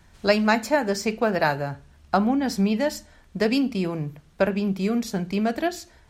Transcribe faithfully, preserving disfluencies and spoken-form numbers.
La imatge ha de ser quadrada, amb unes mides de vint-i-un per vint-i-un centímetres